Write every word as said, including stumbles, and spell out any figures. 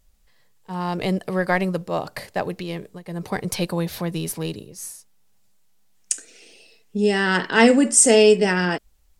um, and regarding the book, that would be a, like an important takeaway for these ladies? Yeah, I would say that